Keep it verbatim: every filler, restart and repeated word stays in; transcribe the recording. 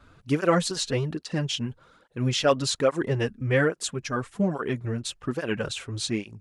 Give it our sustained attention, and we shall discover in it merits which our former ignorance prevented us from seeing.